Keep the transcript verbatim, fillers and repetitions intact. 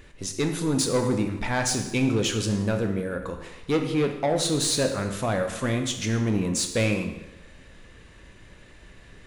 His influence over the impassive English was another miracle, yet he had also set on fire France, Germany, and Spain.